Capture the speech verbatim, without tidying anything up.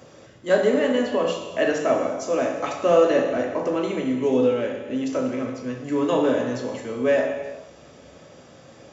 Ya they wear N S watch at the start what so like after that like ultimately when you grow older right then you start to become a marksman you will not wear a N S watch you will wear